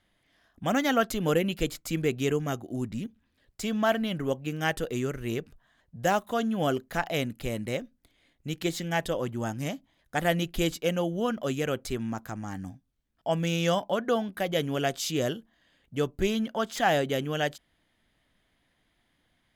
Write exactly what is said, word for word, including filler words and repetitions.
Mano nyalo timore nikech timbe gero mag udi, tim mar nindruok gi ng'ato e yor rep, dhako nyuol ka en kende, nikech ng'ato ojwang'e, kata nikech en owuon oyiero tim ma kamano. Omiyo odong' ka janyuol achiel, jopiny ochayo janyuol achiel